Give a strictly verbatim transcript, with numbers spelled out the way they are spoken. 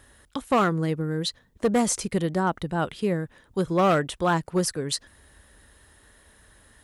A farm laborer's, the best he could adopt about here, with large black whiskers.